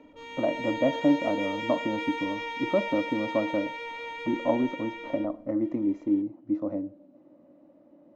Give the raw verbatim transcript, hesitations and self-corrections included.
like the best kinds are the not famous people, because the famous ones, right, they always always plan out everything they say beforehand.